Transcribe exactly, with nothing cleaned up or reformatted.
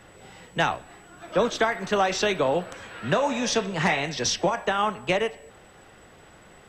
Now, don't start until I say go. No use of hands. Just squat down, get it.